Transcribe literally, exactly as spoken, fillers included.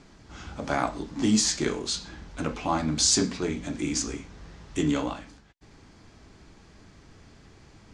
about these skills and applying them simply and easily in your life.